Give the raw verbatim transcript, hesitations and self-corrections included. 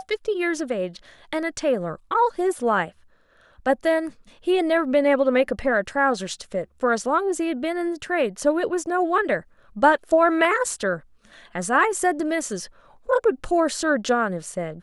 fifty years of age and a tailor all his life. But then, he had never been able to make a pair of trousers to fit for as long as he had been in the trade, so it was no wonder. But for master! As I said to Missus, what would poor Sir John have said?